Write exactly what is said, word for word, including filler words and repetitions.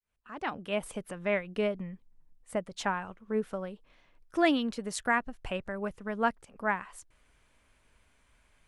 "I don't guess hit's a very good 'un," said the child ruefully, clinging to the scrap of paper with a reluctant grasp.